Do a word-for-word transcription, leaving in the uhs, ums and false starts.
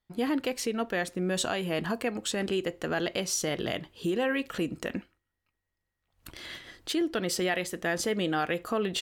Ja hän keksi nopeasti myös aiheen hakemukseen liitettävälle esseelleen Hillary Clinton. Chiltonissa järjestetään seminaari College